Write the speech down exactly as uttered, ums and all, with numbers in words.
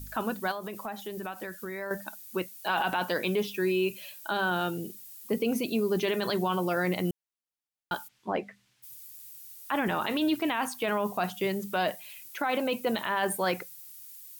come with relevant questions about their career, with uh, about their industry, um, the things that you legitimately want to learn, and not, like, I don't know. I mean, you can ask general questions, but try to make them as like